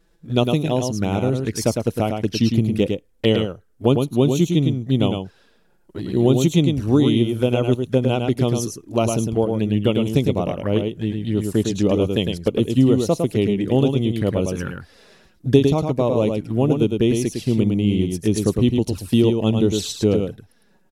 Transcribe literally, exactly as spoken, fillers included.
nothing else matters except the fact that you can get air. Once once you can, you know, once you can breathe, then every, then that becomes less important, and you don't even think about it, right? You're free to do other things. But if you are suffocating, the only thing you care about is air. They talk about like one of the basic human needs is for people to feel understood.